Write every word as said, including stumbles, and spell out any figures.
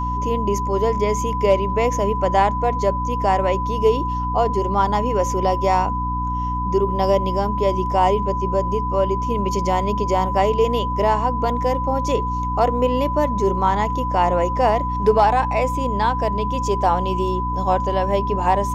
Polythene disposal जैसी carry bag सभी पदार्थ पर जब्ती कार्रवाई की गई और जुर्माना भी वसूला गया। दुर्ग नगर निगम के अधिकारी प्रतिबंधित पॉलीथीन बेचे जाने की जानकारी लेने ग्राहक बनकर पहुंचे और मिलने पर जुर्माना की कार्रवाई कर दोबारा ऐसी न करने की चेतावनी दी। गौरतलब है कि भारत